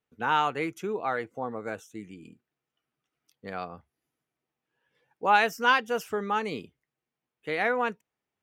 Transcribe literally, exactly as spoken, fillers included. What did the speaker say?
Now they too are a form of S T D. Yeah. Well, it's not just for money. Okay, everyone